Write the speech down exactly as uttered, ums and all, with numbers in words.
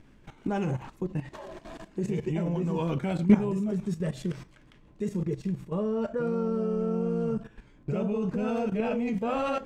No, no, no. Fuck that. This is you don't want no uh, Casamigos. Nah, this, this that shit. This will get you fucked up. Double cup got me fucked.